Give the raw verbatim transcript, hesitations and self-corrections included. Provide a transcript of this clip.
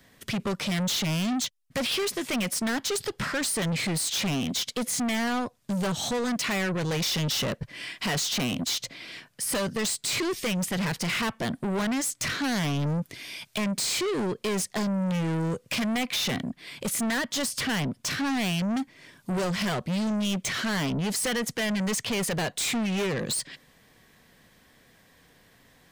People can change. But here's the thing, it's not just the person who's changed. It's now the whole entire relationship has changed. So there's two things that have to happen. One is time, and two is a new connection. It's not just time. Time will help. You need time. You've said it's been, in this case, about two years.